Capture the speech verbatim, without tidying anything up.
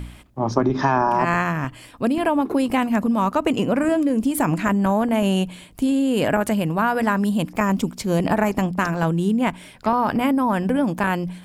อ๋อสวัสดีครับค่ะวันนี้เรามาคุยกันค่ะคุณหมอก็เป็นอีกเรื่องนึงที่สำคัญเนาะในที่เราจะเห็นว่าเวลามีเหตุการณ์ฉุกเฉินอะไรต่างๆเหล่านี้เนี่ยก็แน่นอนเรื่องของการ